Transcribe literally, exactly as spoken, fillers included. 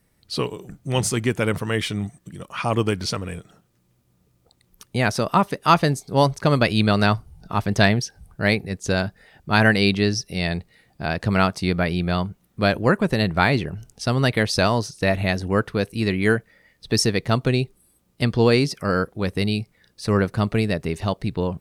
So once they get that information, you know, how do they disseminate it? Yeah, so often, often, well, it's coming by email now, oftentimes, right? It's uh, modern ages and uh, coming out to you by email. But work with an advisor, someone like ourselves that has worked with either your specific company employees or with any sort of company that they've helped people